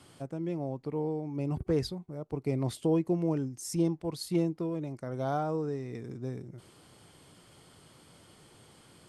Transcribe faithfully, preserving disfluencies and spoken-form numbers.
también otro menos peso, ¿verdad? Porque no soy como el cien por ciento el encargado de, de-